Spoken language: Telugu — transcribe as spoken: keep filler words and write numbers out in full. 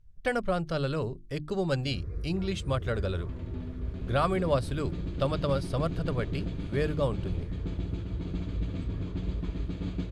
పట్టణ ప్రాంతాలలో ఎక్కువ మంది ఇంగ్లీష్ మాట్లాడగలరు, గ్రామీణ వాసులు తమ తమ సమర్థత బట్టి వేరుగా ఉంటుంది.